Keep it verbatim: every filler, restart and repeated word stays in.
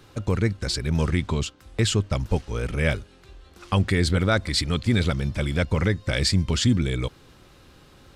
la correcta seremos ricos, eso tampoco es real. Aunque es verdad que si no tienes la mentalidad correcta es imposible lo